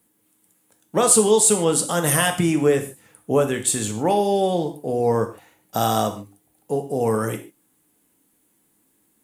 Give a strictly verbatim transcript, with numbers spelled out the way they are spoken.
Russell Wilson was unhappy with whether it's his role or um, or, or